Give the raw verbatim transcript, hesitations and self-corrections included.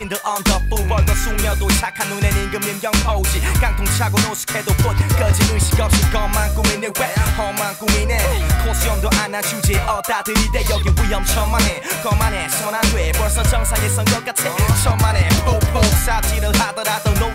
더 언더푸벌도 숙녀도 착한 눈엔 임금님 영포지 깡통차고 노숙해도 끝까지 의식 없이 것만 꾸미네 왜 험한 꿈이네 코수염도 안아주지 어따 들이대 여기 위험천만해 거만해 손 안 돼 벌써 정상에 선 것 같아 천만해 푹푹 삽질을 하더라도